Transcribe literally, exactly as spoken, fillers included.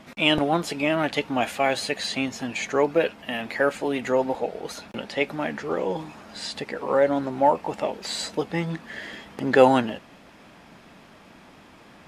And once again, I take my five sixteenths inch drill bit and carefully drill the holes. I'm going to take my drill, stick it right on the mark without slipping, and go in it.